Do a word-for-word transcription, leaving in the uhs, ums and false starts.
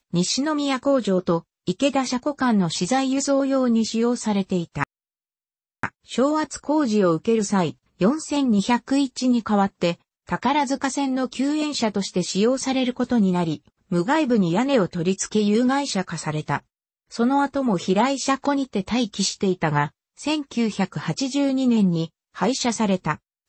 西宮工場と池田車庫間の資材輸送用に使用されていた。昇圧工事を受ける際、よんせんにひゃくいちに代わって、宝塚線の救援車として使用されることになり、無外部に屋根を取り付け有害車化された。その後も平井車庫にて待機していたが、せんきゅうひゃくはちじゅうにねんに廃車された。